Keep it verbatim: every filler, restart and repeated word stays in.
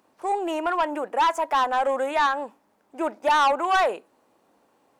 พรุ่งนี้มันวันหยุดราชการนะรู้หรือยังหยุดยาวด้วย